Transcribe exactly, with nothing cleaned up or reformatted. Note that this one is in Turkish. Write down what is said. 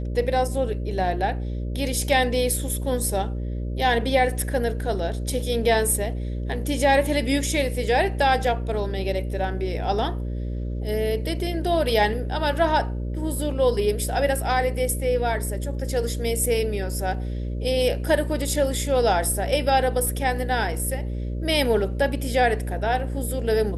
de biraz zor ilerler. Girişken değil, suskunsa, yani bir yerde tıkanır kalır, çekingense, hani ticaret, hele büyük şehirde ticaret daha cabbar olmaya gerektiren bir alan. Ee, dediğin doğru yani, ama rahat, huzurlu olayım, işte biraz aile desteği varsa, çok da çalışmayı sevmiyorsa, e, karı koca çalışıyorlarsa, ev ve arabası kendine aitse, memurlukta bir ticaret kadar huzurlu ve mutlu